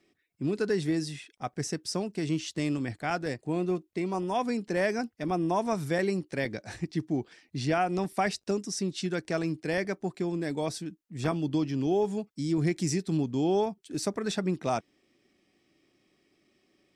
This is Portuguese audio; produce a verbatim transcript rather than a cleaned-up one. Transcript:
E muitas das vezes a percepção que a gente tem no mercado é quando tem uma nova entrega, é uma nova velha entrega. Tipo, já não faz tanto sentido aquela entrega porque o negócio já mudou de novo e o requisito mudou. Só para deixar bem claro.